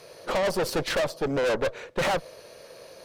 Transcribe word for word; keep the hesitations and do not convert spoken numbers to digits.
cause us to trust Him more, to, to have